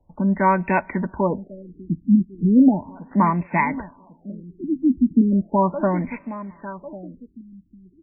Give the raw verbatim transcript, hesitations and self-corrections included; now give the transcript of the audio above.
Malcolm jogged up to the porch. Mom said. Mom's cell phone.